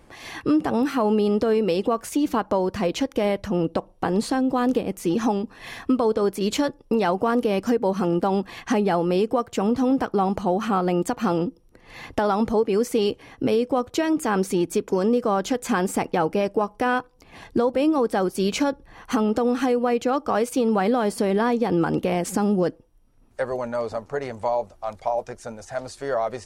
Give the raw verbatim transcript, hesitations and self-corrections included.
咁等候面對美國司法部提出嘅同毒品相關嘅指控。報道指出，有關嘅拘捕行動係由美國總統特朗普下令執行。特朗普表示，美國將暫時接管呢個出產石油嘅國家。魯比奧就指出，行動係為咗改善委內瑞拉人民嘅生活。